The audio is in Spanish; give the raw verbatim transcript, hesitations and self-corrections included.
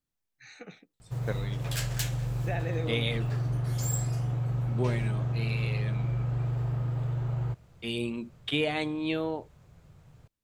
Terrible. Dale de Eh, vuelta. bueno, eh, ¿en qué año